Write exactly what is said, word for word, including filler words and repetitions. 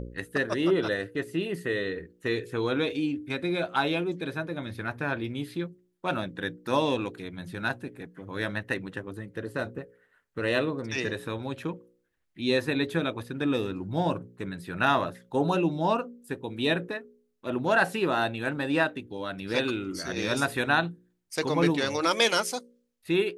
Es terrible, es que sí, se, se, se vuelve, y fíjate que hay algo interesante que mencionaste al inicio, bueno, entre todo lo que mencionaste, que pues obviamente hay muchas cosas interesantes, pero hay algo que me Sí, interesó mucho, y es el hecho de la cuestión de lo del humor que mencionabas, cómo el humor se convierte, el humor así va a nivel mediático, a se, nivel, a sí, nivel es- nacional, se cómo el convirtió en humor, una amenaza. sí,